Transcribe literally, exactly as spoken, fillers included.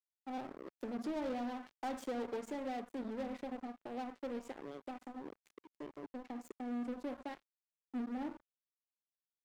呃怎么做呀，而且我现在自己一个人生活在国外，特别想念家乡的美食，所以都经常喜欢研究做饭。你呢？